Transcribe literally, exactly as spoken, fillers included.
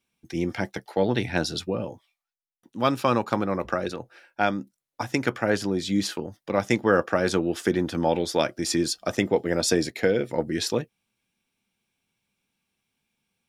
the impact that quality has as well. One final comment on appraisal. Um, I think appraisal is useful, but I think where appraisal will fit into models like this is, I think what we're going to see is a curve, obviously.